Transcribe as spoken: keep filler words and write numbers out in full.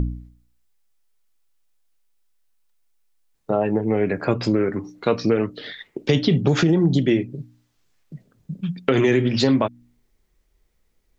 Aynen öyle. Katılıyorum. Katılıyorum. Peki bu film gibi önerebileceğim